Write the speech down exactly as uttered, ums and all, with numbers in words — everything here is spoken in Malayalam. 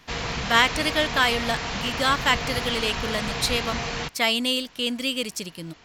ബാറ്ററികൾക്കായുള്ള ഗിഗാ ഫാക്ടറികളിലേക്കുള്ള നിക്ഷേപം ചൈനയിൽ കേന്ദ്രീകരിച്ചിരിക്കുന്നു.